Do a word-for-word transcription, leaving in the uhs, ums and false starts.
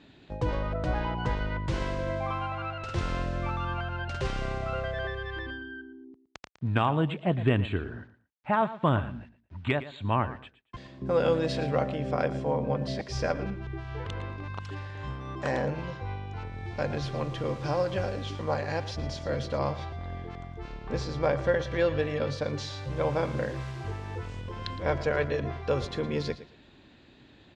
Knowledge Adventure. Have fun. Get smart. Hello, this is Rocky five four one six seven. And I just want to apologize for my absence first off. This is my first real video since November, after I did those two music